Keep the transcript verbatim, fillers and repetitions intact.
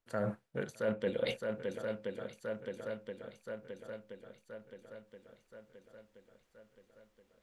Está, está el pelo, está el pelo, está el pelo, está el pelo, está el pelo, está el pelo, está el pelo, está el pelo, está el pelo, está el pelo, está el pelo, está el pelo, está el pelo.